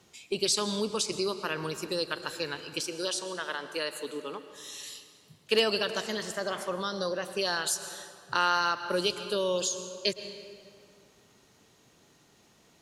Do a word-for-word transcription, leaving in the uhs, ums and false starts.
y que son muy positivos para el municipio de Cartagena y que sin duda son una garantía de futuro, ¿no? Creo que Cartagena se está transformando gracias a proyectos